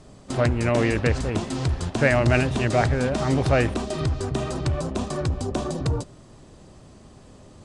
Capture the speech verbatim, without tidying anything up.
Point, you know, you're basically putting on minutes and you're back at the Ambleside.